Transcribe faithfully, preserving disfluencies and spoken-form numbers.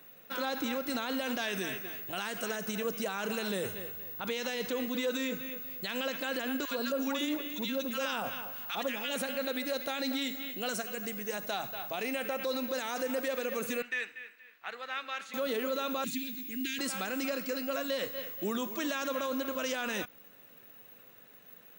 തൊള്ളായിരത്തി ഇരുപത്തിനാലിലുണ്ടായത്, നിങ്ങൾ ആയിരത്തി തൊള്ളായിരത്തി ഇരുപത്തി ആറിലല്ലേ? അപ്പൊ ഏതാ ഏറ്റവും പുതിയത്? ഞങ്ങളെക്കാൾ രണ്ട് കൊല്ലം കൂടി പുതിയത് നിങ്ങളാ. അപ്പൊ ഞങ്ങളെ സംഘടന വിദഗ്ധാണെങ്കിൽ നിങ്ങളെ സംഘടന വിദഗ്ധ പറയുന്നട്ടൊന്നും ആദം നബിയാ വരെ പ്രസിഡന്റ്. അറുപതാം വാർഷികവും എഴുപതാം വാർഷികവും കൊണ്ടാടി സ്മരണികർക്ക് നിങ്ങളല്ലേ? ഉളുപ്പില്ലാതെ ഇവിടെ വന്നിട്ട് പറയാണ്